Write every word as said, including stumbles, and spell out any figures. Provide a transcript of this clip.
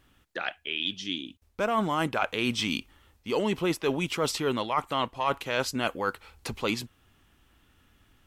dot a g. bet online dot a g, the only place that we trust here in the Locked On Podcast Network to place